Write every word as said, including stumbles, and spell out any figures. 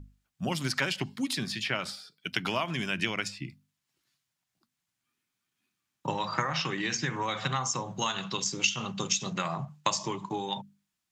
Можно ли сказать, что Путин сейчас — это главный винодел России? Хорошо, если в финансовом плане, то совершенно точно да, поскольку